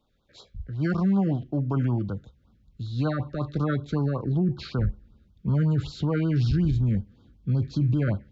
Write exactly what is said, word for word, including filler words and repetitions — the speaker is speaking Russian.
Вернул, ублюдок. Я потратила лучше, но не в своей жизни, на тебя.